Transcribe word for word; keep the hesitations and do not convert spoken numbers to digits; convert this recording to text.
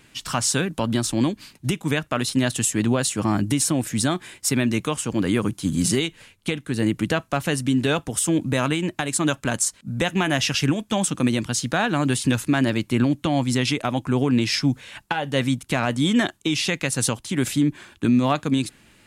Strasse, elle porte bien son nom, découverte par le cinéaste suédois sur un descent au fusain. Ces mêmes décors seront d'ailleurs utilisés quelques années plus tard par Fassbinder pour son Berlin Alexanderplatz. Bergman a cherché longtemps son comédien principal. Hein. Dustin Hoffman avait été longtemps envisagé avant que le rôle n'échoue à David Carradine. Échec à sa sortie, le film demeura comme une